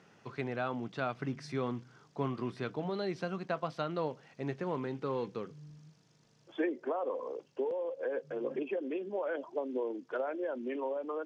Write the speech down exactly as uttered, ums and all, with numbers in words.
generaba mucha fricción con Rusia. ¿Cómo analizas lo que está pasando en este momento, doctor? Sí, claro. Todo, eh, el origen mismo es cuando Ucrania en mil novecientos noventa